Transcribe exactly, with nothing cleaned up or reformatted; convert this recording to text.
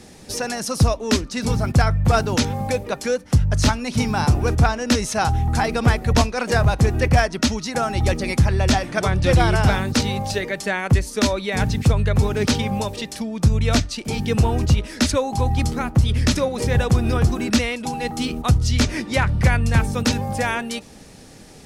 부산에서 서울 지도상 딱 봐도 끝과 끝 장래 희망 랩하는 의사 칼과 마이크 번갈아 잡아 그때까지 부지런히 열정의 칼날 날카롭게 완전히 반시제가 다 됐어야지 평가물을 힘없이 두드렸지 이게 뭔지 소고기 파티 또 새로운 얼굴이 내 눈에 띄었지 약간 낯선 듯하니